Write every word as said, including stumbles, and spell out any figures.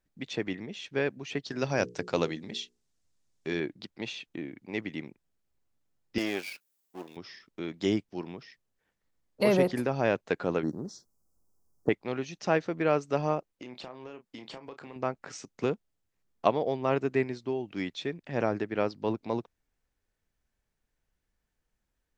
biçebilmiş ve bu şekilde hayatta kalabilmiş. Ee, gitmiş e, ne bileyim deer vurmuş, e, geyik vurmuş. O Evet. şekilde hayatta kalabilmiş. Teknoloji tayfa biraz daha imkanları imkan bakımından kısıtlı ama onlar da denizde olduğu için herhalde biraz balık malık